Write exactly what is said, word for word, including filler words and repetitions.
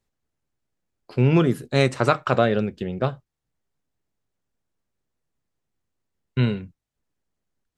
국물이 있- 에, 자작하다 이런 느낌인가? 음.